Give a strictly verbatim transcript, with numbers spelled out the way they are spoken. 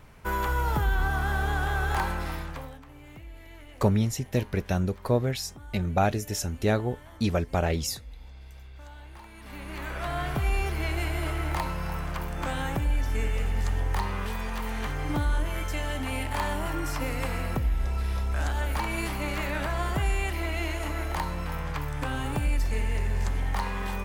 Comienza interpretando covers en bares de Santiago y Valparaíso.